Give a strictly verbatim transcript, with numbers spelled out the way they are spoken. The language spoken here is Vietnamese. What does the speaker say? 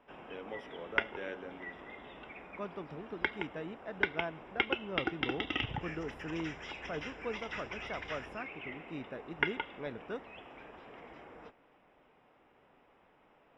Còn Tổng thống Thổ Nhĩ Kỳ Tayyip Erdogan đã bất ngờ tuyên bố quân đội Syria phải rút quân ra khỏi các trạm quan sát của Thổ Nhĩ Kỳ tại Idlib ngay lập tức.